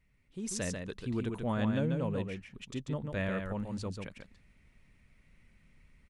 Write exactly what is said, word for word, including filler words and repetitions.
He said that he would acquire no knowledge which did not bear upon his object.